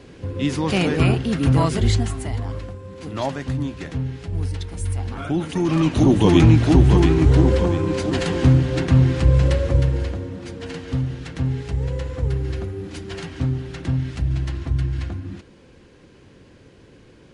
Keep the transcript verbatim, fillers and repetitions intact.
Izložbe, te ve i video, pozorišna scena, nove knjige, muzička scena, kulturni krugovi, krugovi, krugovi, krugovi.